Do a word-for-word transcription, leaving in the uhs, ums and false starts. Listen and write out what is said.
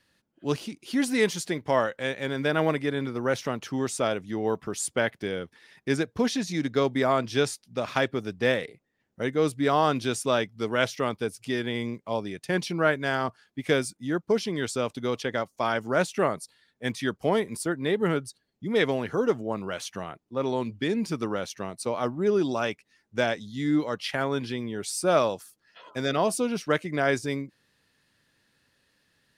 Well, he, here's the interesting part, and, and, and then I want to get into the restaurateur side of your perspective, is it pushes you to go beyond just the hype of the day, right? It goes beyond just like the restaurant that's getting all the attention right now, because you're pushing yourself to go check out five restaurants. And to your point, in certain neighborhoods, you may have only heard of one restaurant, let alone been to the restaurant. So I really like that you are challenging yourself, and then also just recognizing